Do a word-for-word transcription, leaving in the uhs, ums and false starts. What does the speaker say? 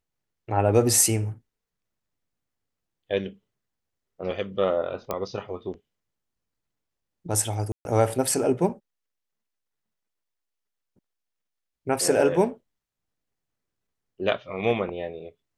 على باب السيما. حلو. انا بحب اسمع بسرح واتوه. بسرح وأتوه. هو في نفس الألبوم؟ نفس آه الألبوم؟ لا، عموما يعني